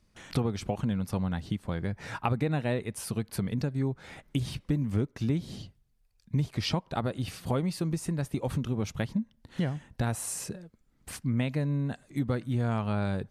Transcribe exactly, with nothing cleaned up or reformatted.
Darüber gesprochen in unserer Monarchie-Folge. Aber generell jetzt zurück zum Interview. Ich bin wirklich nicht geschockt, aber ich freue mich so ein bisschen, dass die offen drüber sprechen. Ja. Dass Meghan über ihre